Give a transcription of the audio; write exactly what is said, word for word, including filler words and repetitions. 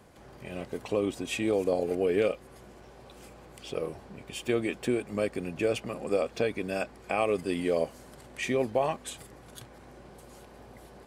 and I could close the shield all the way up. So you can still get to it and make an adjustment without taking that out of the uh, shield box.